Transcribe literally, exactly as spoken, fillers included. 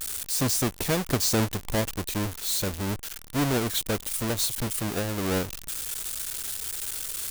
Since they can't consent to part with you, said he, you may expect philosophy from all the world.